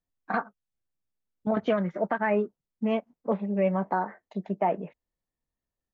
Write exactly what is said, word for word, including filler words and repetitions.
あ、もちろんです。お互いね、おすすめまた聞きたいです。